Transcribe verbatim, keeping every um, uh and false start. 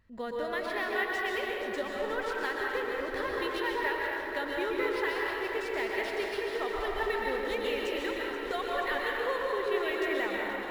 গত মাসে আমার ছেলে যখন ওর স্নাতকের প্রধান বিষয়টা কম্পিউটার সায়েন্স থেকে স্ট্যাটিস্টিক্সে সফলভাবে বদলে গিয়েছিল, তখন আমি খুব খুশি হয়েছিলাম।